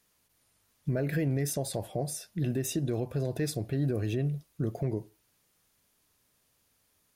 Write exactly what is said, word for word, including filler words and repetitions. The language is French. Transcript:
Malgré une naissance en France, il décide de représenter son pays d'origine, le Congo.